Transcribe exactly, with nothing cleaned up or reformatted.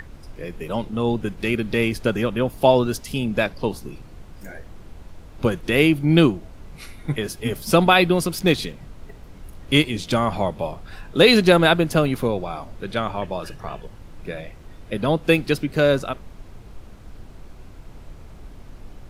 Okay, they don't know the day-to-day stuff. They don't. They don't follow this team that closely. Right. But Dave knew, is if somebody doing some snitching, it is John Harbaugh. Ladies and gentlemen, I've been telling you for a while that John Harbaugh is a problem. Okay, and don't think just because I'm